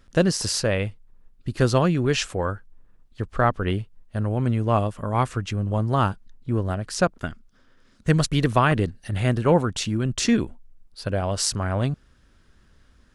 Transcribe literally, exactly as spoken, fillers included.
That is to say, because all you wish for, your property, and a woman you love are offered you in one lot, you will not accept them. They must be divided and handed over to you in two, said Alice, smiling.